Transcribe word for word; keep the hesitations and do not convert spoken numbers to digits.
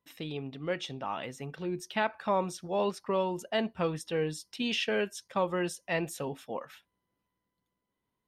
themed merchandise includes Capcom's wall scrolls and posters, T-shirts, covers, and so forth.